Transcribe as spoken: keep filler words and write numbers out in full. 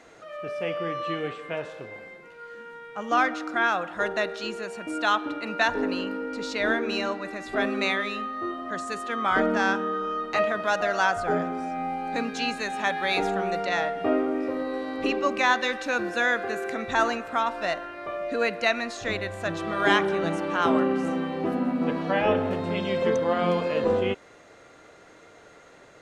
the sacred Jewish festival. A large crowd heard that Jesus had stopped in Bethany to share a meal with his friend Mary, her sister Martha, and her brother Lazarus, whom Jesus had raised from the dead. People gathered to observe this compelling prophet who had demonstrated such miraculous powers. The crowd continued to grow as Jesus